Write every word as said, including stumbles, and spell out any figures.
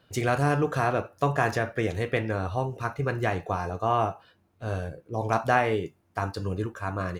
จริงแล้วถ้าลูกค้าแบบต้องการจะเปลี่ยนให้เป็นเอ่อห้องพักที่มันใหญ่กว่าแล้วก็เอ่อรองรับได้ตามจำนวนที่ลูกค้ามาเนี่ย